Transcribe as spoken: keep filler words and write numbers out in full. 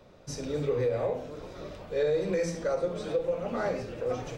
cilindro real, é, e nesse caso eu preciso aplanar mais. Então a gente